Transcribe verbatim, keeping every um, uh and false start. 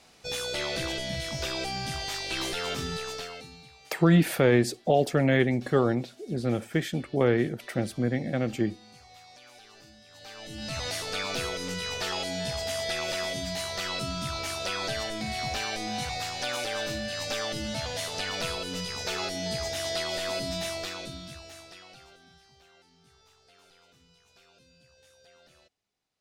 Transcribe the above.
Three-phase alternating current is an efficient way of transmitting energy.